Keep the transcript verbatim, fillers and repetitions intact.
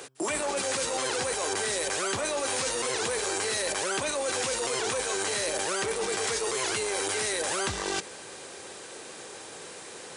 Wiggle, wiggle, wiggle, wiggle, wiggle, yeah. Wiggle, wiggle, wiggle, wiggle, wiggle, yeah. Wiggle, wiggle, wiggle, wiggle, wiggle, yeah. Wiggle, wiggle, wiggle, wiggle, yeah, yeah.